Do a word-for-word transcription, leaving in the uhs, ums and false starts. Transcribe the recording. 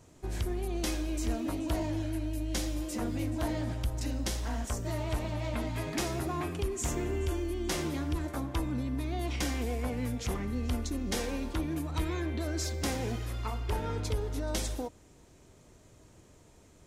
Tell me when, tell me when do I stand? Girl, I can see I'm not the only man trying to make you understand. I want you just for